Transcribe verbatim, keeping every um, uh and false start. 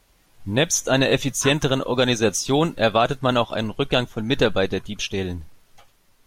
Nebst einer effizienteren Organisation erwartet man auch einen Rückgang von Mitarbeiterdiebstählen.